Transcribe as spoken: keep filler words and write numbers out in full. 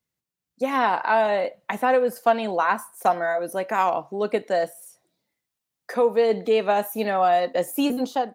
Yeah, uh, I thought it was funny last summer, I was like, "Oh, look at this. COVID gave us, you know, a a season shut